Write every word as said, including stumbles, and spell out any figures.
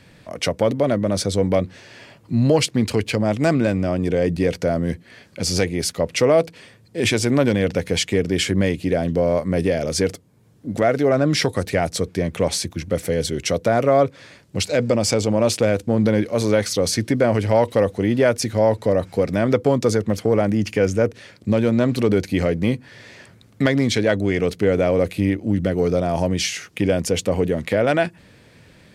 a csapatban ebben a szezonban. Most, minthogyha már nem lenne annyira egyértelmű ez az egész kapcsolat, és ez egy nagyon érdekes kérdés, hogy melyik irányba megy el. Azért Guardiola nem sokat játszott ilyen klasszikus befejező csatárral. Most ebben a szezonban azt lehet mondani, hogy az az extra a Cityben, hogy ha akar, akkor így játszik, ha akar, akkor nem, de pont azért, mert Haaland így kezdett, nagyon nem tudod őt kihagyni. Meg nincs egy Agüerot például, aki úgy megoldaná a hamis kilencest, ahogyan kellene.